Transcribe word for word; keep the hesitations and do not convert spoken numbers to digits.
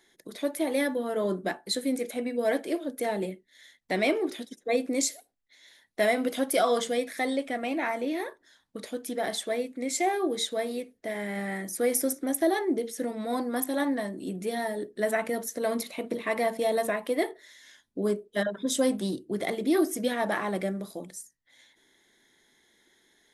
وتحطي عليها بهارات بقى، شوفي انت بتحبي بهارات ايه وحطيها عليها. تمام، وبتحطي شويه نشا. تمام، بتحطي اه شويه خل كمان عليها. وتحطي بقى شويه نشا وشويه آه صويا صوص مثلا، دبس رمان مثلا يديها لذعه كده بسيطه لو انت بتحبي الحاجه فيها لذعه كده. وتحطي شويه دقيق وتقلبيها وتسيبيها بقى على جنب خالص.